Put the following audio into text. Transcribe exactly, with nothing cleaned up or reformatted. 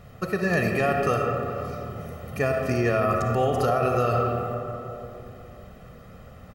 Look at that, he got the, got the uh, bolt out of the